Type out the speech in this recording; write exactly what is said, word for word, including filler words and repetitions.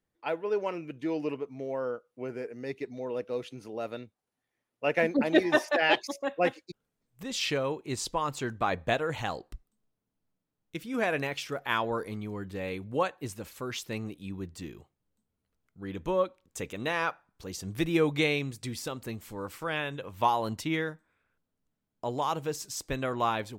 I really wanted to do a little bit more with it and make it more like Ocean's Eleven. Like I, I needed stacks. Like this show is sponsored by BetterHelp. If you had an extra hour in your day, what is the first thing that you would do? Read a book, take a nap, play some video games, do something for a friend, volunteer. A lot of us spend our lives